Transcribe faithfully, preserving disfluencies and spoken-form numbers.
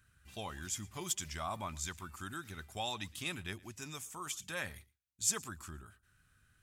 Employers who post a job on ZipRecruiter get a quality candidate within the first day. ZipRecruiter,